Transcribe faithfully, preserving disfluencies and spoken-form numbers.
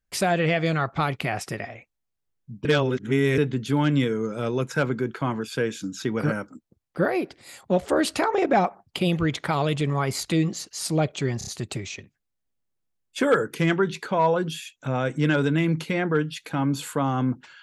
Excited to have you on our podcast today. Bill, it's good to join you. Uh, let's have a good conversation, see what Great. happens. Great. Well, first, tell me about Cambridge College and why students select your institution. Sure. Cambridge College, uh, you know, the name Cambridge comes from